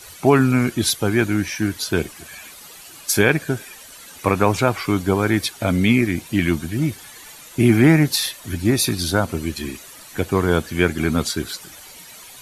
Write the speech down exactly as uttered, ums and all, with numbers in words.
подпольную исповедующую церковь. Церковь, продолжавшую говорить о мире и любви и верить в десять заповедей, которые отвергли нацисты.